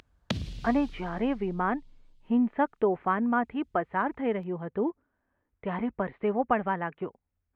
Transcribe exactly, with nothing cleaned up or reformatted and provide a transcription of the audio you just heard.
અને જ્યારે વિમાન હિંસક તોફાનમાંથી પસાર થઈ રહ્યું હતું ત્યારે પરસેવો પડવા લાગ્યો.